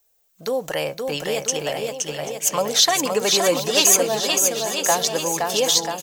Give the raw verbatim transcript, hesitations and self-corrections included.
Доброе, приветливое, с малышами говорила весело, каждого утешила.